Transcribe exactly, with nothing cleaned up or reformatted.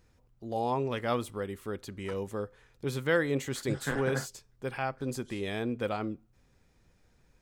long. Like, I was ready for it to be over. There's a very interesting twist that happens at the end that I'm